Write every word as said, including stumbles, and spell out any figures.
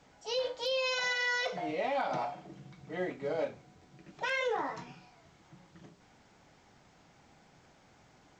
Chicken! Yeah, very good. Mama!